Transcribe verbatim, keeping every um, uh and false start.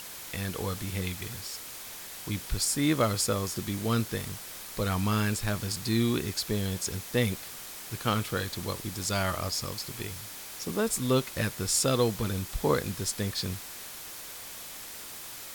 and or behaviors. We perceive ourselves to be one thing, but our minds have us do, experience, and think the contrary to what we desire ourselves to be. So let's look at the subtle but important distinction